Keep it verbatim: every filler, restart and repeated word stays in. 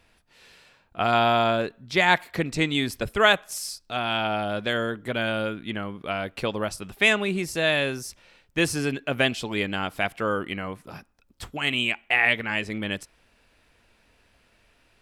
Uh, Jack continues the threats. Uh, they're gonna, you know, uh, kill the rest of the family, he says. This is an, eventually enough after, you know, twenty agonizing minutes.